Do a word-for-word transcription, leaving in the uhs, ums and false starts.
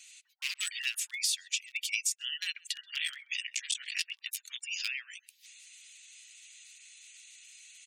Over half research indicates nine out of ten hiring managers are having difficulty hiring.